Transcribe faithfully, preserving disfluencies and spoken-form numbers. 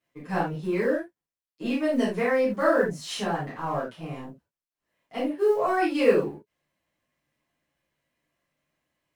come here, even the very birds shun our camp. And who are you?